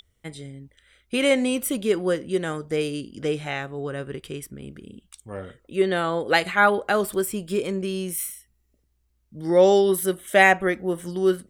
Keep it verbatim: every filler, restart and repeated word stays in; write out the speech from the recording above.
Imagine. He didn't need to get what, you know, they they have or whatever the case may be. Right. You know, like how else was he getting these rolls of fabric with Louis